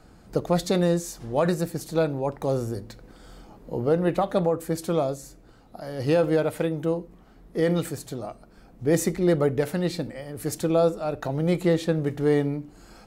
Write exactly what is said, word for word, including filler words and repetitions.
The question is, what is a fistula and what causes it? When we talk about fistulas, uh, here we are referring to anal fistula. Basically, by definition, fistulas are communication between